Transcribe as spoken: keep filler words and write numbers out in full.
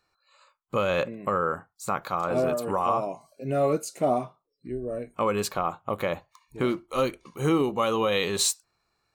But, mm. or it's not Ka, is it? It's Ra? Recall. No, it's Ka. You're right. Oh, it is Ka. Okay. Yeah. Who, uh, who, by the way, is